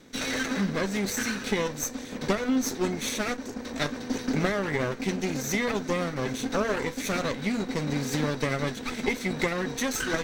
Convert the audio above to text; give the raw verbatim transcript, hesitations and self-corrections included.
As you see, kids, guns when shot at Mario can do zero damage, or if shot at you can do zero damage if you guard just like